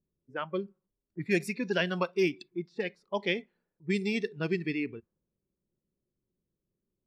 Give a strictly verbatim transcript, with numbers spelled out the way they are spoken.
Example, if you execute the line number eight, it checks, okay, we need Naveen variable.